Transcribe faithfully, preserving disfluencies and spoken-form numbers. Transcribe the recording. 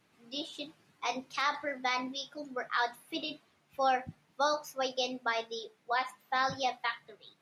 Edition and camper van vehicles were outfitted for Volkswagen by the Westfalia factory.